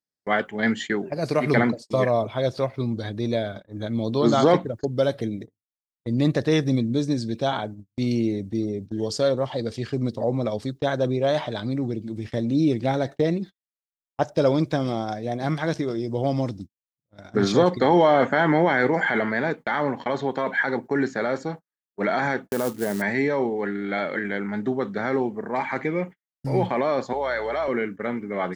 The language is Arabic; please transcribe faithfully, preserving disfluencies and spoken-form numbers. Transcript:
وقت ويمشي الحاجة تروح وفي له كلام كتير. مكسّرة، الحاجة تروح له مبهدلة، ده الموضوع ده على بالضبط. فكرة خُد بالك ال إن أنت تخدم الbusiness بتاعك ب ب بوسائل راحة، يبقى في خدمة عُملا أو في بتاع، ده بيريّح العميل وبيرج وبيخلّيه يرجع لك تاني، حتى لو أنت ما يعني أهم حاجة تبقى يبقى هو مرضي، آآ أنا شايف بالضبط، كده. هو فاهم، هو هيروح لمّا يلاقي التعامل خلاص، هو طلب حاجة بكل سلاسة ولقاها طلعت زي ما هي وال ال المندوبة ادّاها له بالراحة كده، هو إمم. خلاص هو ولاءه للbrand ده بعد